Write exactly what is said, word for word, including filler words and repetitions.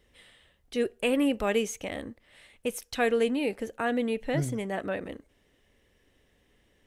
do any body scan, it's totally new because I'm a new person mm. in that moment.